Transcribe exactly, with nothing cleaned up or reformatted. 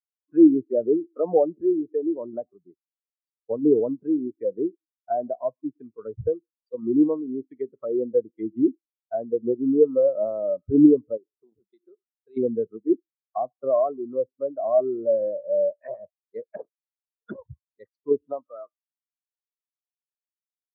tree is having, from one tree is earning one lakh rupees. Only one tree is having, and off-season production. So minimum you used to get five hundred kilograms and the minimum uh, premium price two hundred fifty to three hundred rupees. After all investment, all uh, uh, exclusion of uh,